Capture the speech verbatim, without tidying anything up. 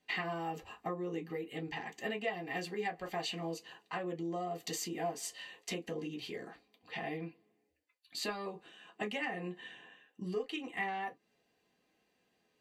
have a really great impact. And again, as rehab professionals, I would love to see us take the lead here, okay? So again, looking at